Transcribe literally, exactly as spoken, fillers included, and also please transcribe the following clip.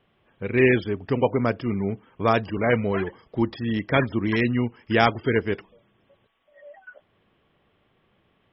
rezvekutongwa kwematunhu vaJuly Moyo kuti kanzuru yenyu yakuferefetwa?